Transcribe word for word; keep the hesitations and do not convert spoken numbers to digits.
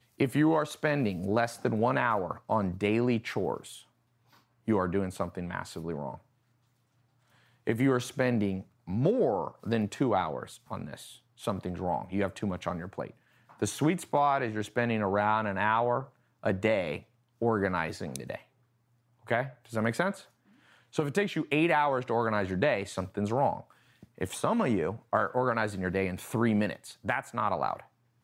If you are spending less than one hour on daily chores, you are doing something massively wrong. If you are spending more than two hours on this, something's wrong. You have too much on your plate. The sweet spot is you're spending around an hour a day organizing the day. Okay? Does that make sense? So if it takes you eight hours to organize your day, something's wrong. If some of you are organizing your day in three minutes, that's not allowed.